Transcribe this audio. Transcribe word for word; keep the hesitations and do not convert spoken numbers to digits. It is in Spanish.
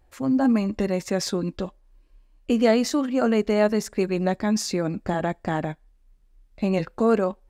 profundamente en ese asunto, y de ahí surgió la idea de escribir la canción Cara a Cara. En el coro,